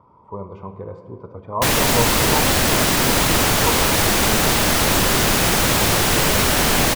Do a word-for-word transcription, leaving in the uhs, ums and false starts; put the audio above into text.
folyamatosan keresztül, tehát hogyha akkor